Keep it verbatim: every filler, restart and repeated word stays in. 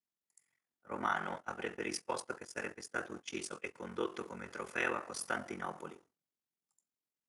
Romano avrebbe risposto che sarebbe stato ucciso e condotto come trofeo a Costantinopoli.